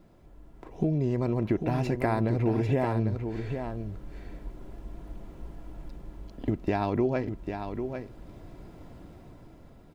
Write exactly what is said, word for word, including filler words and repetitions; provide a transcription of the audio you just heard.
พรุ่งนี้มันวันหยุดราชการนะรู้หรือยังรู้หรือยังหยุดยาวด้วยหยุดยาวด้วย